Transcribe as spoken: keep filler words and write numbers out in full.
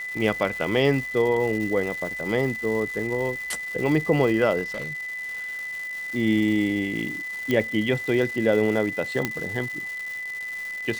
mi apartamento, un buen apartamento, tengo, tengo mis comodidades, ¿sabes? Y, y aquí yo estoy alquilado en una habitación, por ejemplo. Yo